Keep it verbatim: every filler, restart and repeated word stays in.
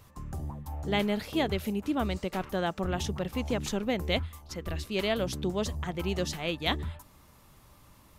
La energía definitivamente captada por la superficie absorbente se transfiere a los tubos adheridos a ella